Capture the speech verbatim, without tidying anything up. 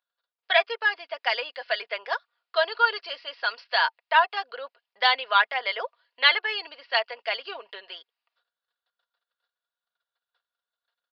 ప్రతిపాదిత కలయిక ఫలితంగా కొనుగోలు చేసే సంస్థ టాటా గ్రూప్ దాని వాటాలలో నలభై ఎనిమిది శాతం కలిగి ఉంటుంది.